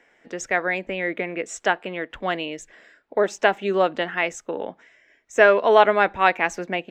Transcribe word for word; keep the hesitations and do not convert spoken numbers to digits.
discover anything, or you're going to get stuck in your twenties or stuff you loved in high school. So a lot of my podcast was making